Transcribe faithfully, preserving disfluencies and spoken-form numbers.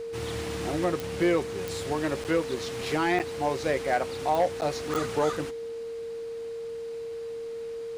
I'm going to build this. We're going to build this giant mosaic out of all us little broken